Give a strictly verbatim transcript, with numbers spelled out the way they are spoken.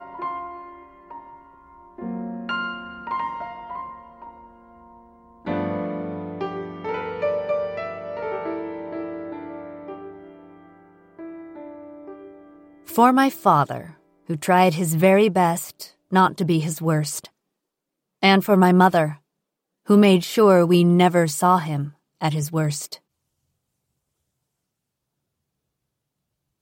For my father, who tried his very best not to be his worst. And for my mother, who made sure we never saw him at his worst.